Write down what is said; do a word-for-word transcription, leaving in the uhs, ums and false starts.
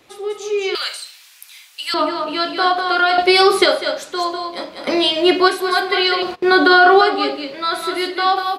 случилось? Я, я так торопился, что не, не посмотрел на дороге, на светофор.